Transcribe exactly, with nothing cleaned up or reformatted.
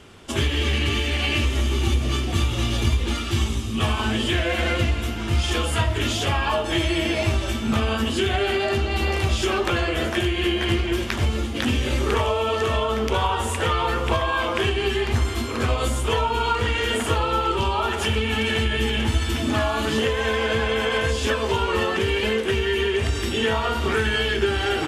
Нам є що захищати, нам є що берегти. Дніпро, Донбас, Карпати, простори золоті. Нам є що боронити, як прийде